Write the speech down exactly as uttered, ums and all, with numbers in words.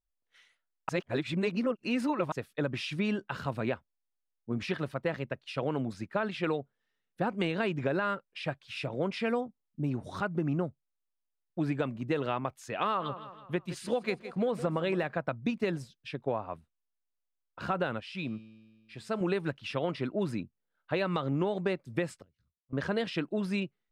אז בני גילון העיזו לבסף, אלא בשביל החוויה. הוא המשיך לפתח את הכישרון המוזיקלי שלו, ועד מהרה התגלה שהכישרון שלו מיוחד במינו. עוזי גם גידל רעמת שיער ותסרוקת כמו זמרי להקת הביטלס שכה אהב. אחד האנשים ששמו לב לכישרון של עוזי היה מר נורברט וסטריך, המחנך של עוזי